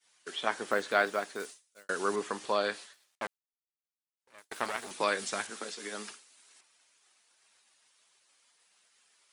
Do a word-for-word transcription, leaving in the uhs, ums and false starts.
or sacrifice guys back to, or remove from play. Come back and play and sacrifice again.